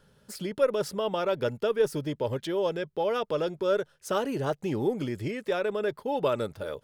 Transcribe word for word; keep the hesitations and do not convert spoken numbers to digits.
Sleeper બસમાં મારા ગંતવ્ય સુધી પહોંચ્યો અને પોળા પલંગ પર સારી રાતની ઊંઘ લીધી ત્યારે મને ખૂબ આનંદ થયો.